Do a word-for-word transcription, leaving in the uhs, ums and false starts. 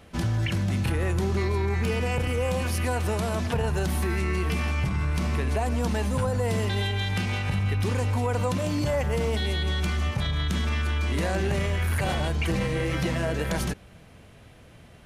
Y que gurú viene arriesgado a predecir que el daño me duele, que tu recuerdo me hiere. Y aléjate, ya dejaste